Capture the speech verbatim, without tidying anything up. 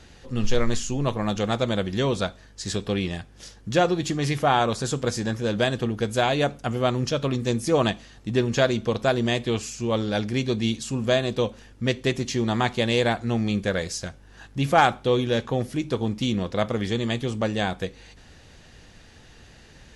Non c'era nessuno con una giornata meravigliosa, si sottolinea. Già dodici mesi fa lo stesso presidente del Veneto, Luca Zaia, aveva annunciato l'intenzione di denunciare i portali meteo su, al, al grido di "sul Veneto metteteci una macchia nera, non mi interessa". Di fatto il conflitto continuo tra previsioni meteo sbagliate